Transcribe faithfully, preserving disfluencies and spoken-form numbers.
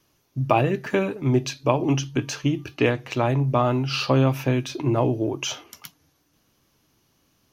Balke mit Bau und Betrieb der Kleinbahn Scheuerfeld–Nauroth.